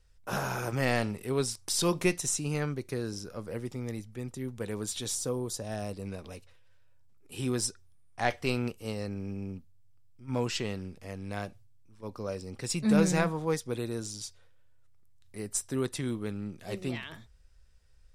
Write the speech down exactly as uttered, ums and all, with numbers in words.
Ah, uh, man, it was so good to see him because of everything that he's been through, but it was just so sad in that, like, he was acting in motion and not vocalizing, because he does mm-hmm. have a voice, but it is, it's through a tube, and I think... Yeah.